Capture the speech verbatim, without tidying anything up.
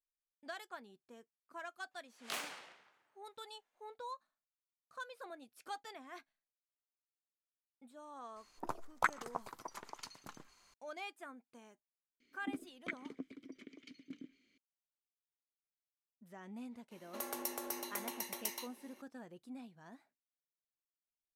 誰かに言ってからかったりしない。本当に本当？神様に誓ってね。じゃあ聞くけど、お姉ちゃんって彼氏いるの？残念だけど、あなたと結婚することはできないわ。